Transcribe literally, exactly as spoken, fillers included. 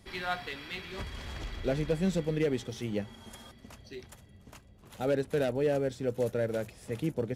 Quédate en medio. La situación se pondría viscosilla. Sí. A ver, espera, voy a ver si lo puedo traer de aquí, porque